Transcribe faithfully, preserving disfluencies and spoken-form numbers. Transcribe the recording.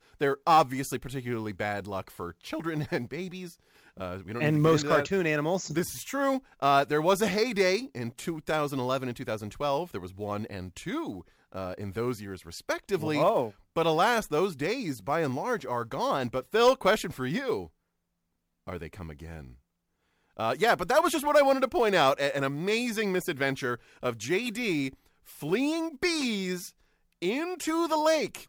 They're obviously particularly bad luck for children and babies. Uh, we don't and most cartoon animals. This is true. Uh, there was a heyday in two thousand eleven and two thousand twelve. There was one and two uh, in those years, respectively. Whoa. But alas, those days, by and large, are gone. But Phil, question for you. Are they come again? Uh, yeah, but that was just what I wanted to point out. A- an amazing misadventure of J D fleeing bees into the lake